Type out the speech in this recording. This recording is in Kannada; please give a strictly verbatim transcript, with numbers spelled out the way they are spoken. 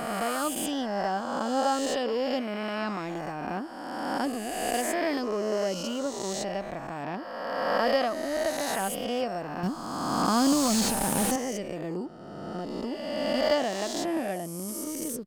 ಡಯಾಕ್ಸಿನ್ನಿಂದ ಅಂಗಾಂಶ ರೋಗ ನಿರ್ಣಯ ಮಾಡಿದಾಗ ಅದು ಪ್ರಸರಣಗೊಳ್ಳುವ ಜೀವಕೋಶದ ಪ್ರಕಾರ, ಅದರ ಊತಕ ಶಾಸ್ತ್ರೀಯ ವರ್ಗ, ಆನುವಂಶಿಕ ಅಸಹಜತೆಗಳು ಮತ್ತು ಇತರ ಲಕ್ಷಣಗಳನ್ನು ಸೂಚಿಸುತ್ತದೆ.